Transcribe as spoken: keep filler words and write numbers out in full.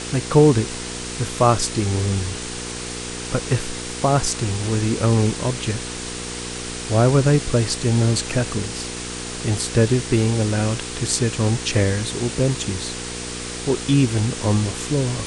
They called it the fasting room. But if fasting were the only object, why were they placed in those kettles, instead of being allowed to sit on chairs or benches, or even on the floor?